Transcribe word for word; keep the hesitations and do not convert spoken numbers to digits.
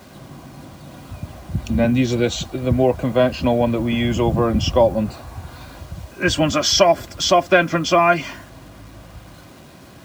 And then these are this, the more conventional one that we use over in Scotland. This one's a soft, soft entrance eye.